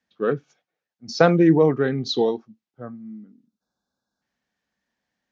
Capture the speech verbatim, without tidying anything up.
growth, and sandy, well-drained soil for permanent.